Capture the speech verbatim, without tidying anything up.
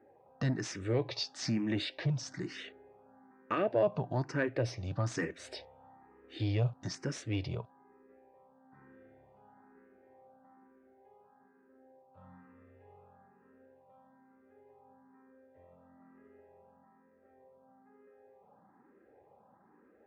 denn es wirkt ziemlich künstlich. Aber beurteilt das lieber selbst. Hier ist das Video.